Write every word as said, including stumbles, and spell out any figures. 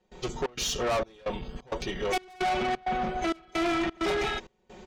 of course, around the um, hockey goal.